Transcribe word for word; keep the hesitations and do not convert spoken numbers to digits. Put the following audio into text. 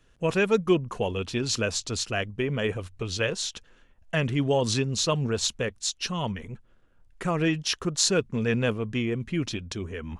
Whatever good qualities Lester Slackby may have possessed, and he was in some respects charming, courage could certainly never be imputed to him.